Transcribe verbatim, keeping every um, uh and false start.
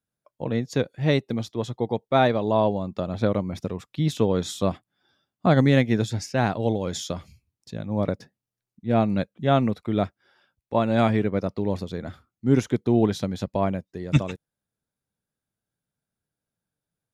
olin itse heittämässä tuossa koko päivän lauantaina seuranmestaruuskisoissa. Aika mielenkiintoisissa sääoloissa. Siellä nuoret Janne, Jannut kyllä painoi ihan hirveätä tulosta siinä myrskytuulissa, missä painettiin. Ja tali...